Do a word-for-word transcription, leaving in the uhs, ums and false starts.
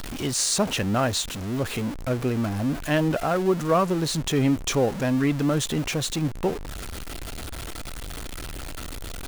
He is such a nice-looking, ugly man, and I would rather listen to him talk than read the most interesting book.